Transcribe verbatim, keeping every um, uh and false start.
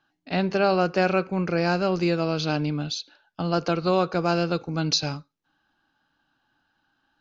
Entra a la terra conreada el dia de les ànimes, en la tardor acabada de començar.